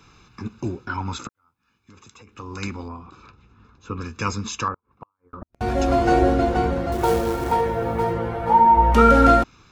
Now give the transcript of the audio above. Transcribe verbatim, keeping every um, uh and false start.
And oh, I almost forgot. You have to take the label off so that it doesn't start a fire.